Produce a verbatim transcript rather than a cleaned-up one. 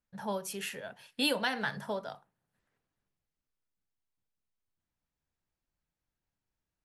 馒头其实也有卖馒头的。